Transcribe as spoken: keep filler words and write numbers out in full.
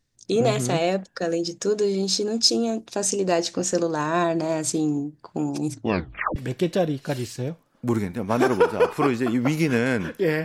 E nessa Uhum. época, além de tudo, a gente não tinha facilidade com celular, né? Assim, com 몇 개짜리까지 있어요? 모르겠네요. 만들어 보자. 앞으로 이제 이 위기는 예.